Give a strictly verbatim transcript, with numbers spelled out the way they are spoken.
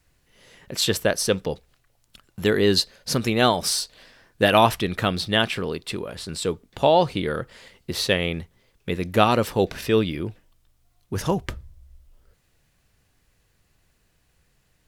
It's just that simple. There is something else that often comes naturally to us. And so Paul here is saying, may the God of hope fill you with hope.